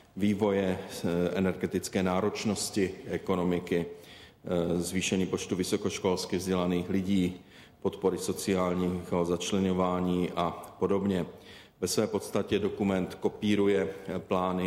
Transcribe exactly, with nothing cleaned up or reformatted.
vývoje energetické náročnosti ekonomiky, zvýšení počtu vysokoškolsky vzdělaných lidí, podpory sociálního začleňování a podobně. Ve své podstatě dokument kopíruje plány